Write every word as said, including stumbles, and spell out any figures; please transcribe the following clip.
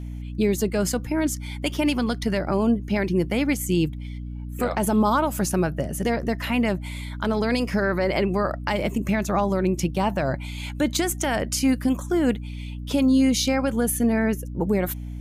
years ago. So parents, they can't even look to their own parenting that they received for, yeah. as a model for some of this. They're they're kind of on a learning curve, and, and we're I, I think parents are all learning together. But just uh, to conclude, can you share with listeners where to